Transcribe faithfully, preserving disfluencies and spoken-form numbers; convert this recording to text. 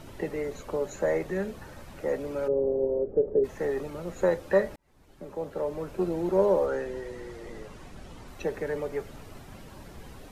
tedesco Seidel, che è il numero testa di serie numero sette, incontrò molto duro e cercheremo di